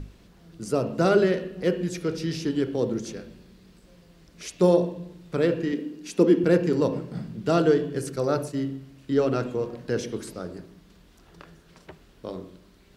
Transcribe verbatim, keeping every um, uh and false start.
za dalje etničko čišćenje područja, što, preti, što bi pretilo daljoj eskalaciji i onako teškog stanja. Hvala.